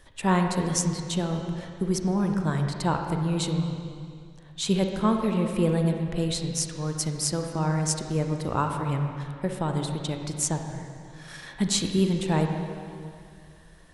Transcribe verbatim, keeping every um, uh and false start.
trying to listen to Job, who was more inclined to talk than usual. She had conquered her feeling of impatience towards him so far as to be able to offer him her father's rejected supper, and she even tried